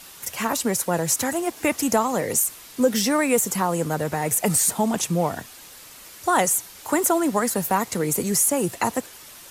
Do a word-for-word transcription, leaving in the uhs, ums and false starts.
Cashmere sweater starting at fifty dollars. Luxurious Italian leather bags, and so much more. Plus, Quince only works with factories that use safe, ethical...